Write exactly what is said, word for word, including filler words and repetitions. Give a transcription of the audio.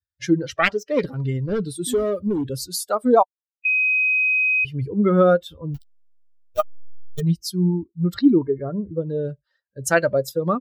schön erspartes Geld rangehen, ne? Das ist ja, nö, das ist dafür ja. Ich mich umgehört und bin ich zu Nutrilo gegangen über eine Zeitarbeitsfirma.